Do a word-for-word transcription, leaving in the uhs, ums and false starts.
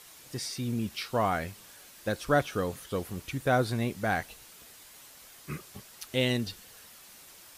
to see me try. That's retro, so from two thousand eight back. And